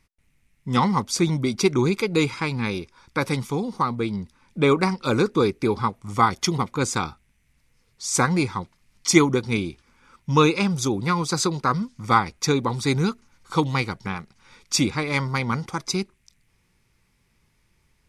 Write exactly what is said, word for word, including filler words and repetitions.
Nhóm học sinh bị chết đuối cách đây hai ngày tại thành phố Hòa Bình đều đang ở lứa tuổi tiểu học và trung học cơ sở. Sáng đi học, chiều được nghỉ, mười em rủ nhau ra sông tắm và chơi bóng dưới nước, không may gặp nạn, chỉ hai em may mắn thoát chết.